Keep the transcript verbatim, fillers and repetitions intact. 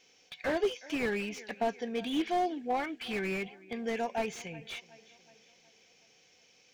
Early theories about the medieval warm period and Little Ice Age.